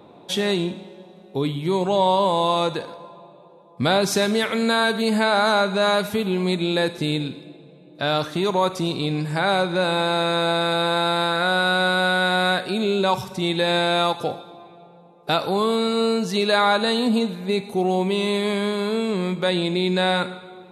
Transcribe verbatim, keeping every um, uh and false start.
شيء يراد ما سمعنا بهذا في الملة الآخرة إن هذا إلا اختلاق أأنزل عليه الذكر من بيننا